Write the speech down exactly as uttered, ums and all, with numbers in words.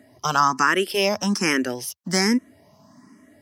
on all body care and candles. Then